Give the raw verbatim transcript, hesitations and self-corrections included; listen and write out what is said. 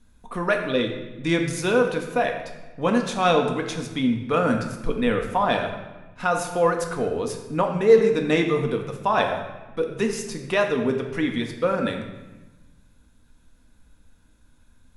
Correctly, the observed effect when a child which has been burnt is put near a fire has for its cause not merely the neighbourhood of the fire, but this together with the previous burning.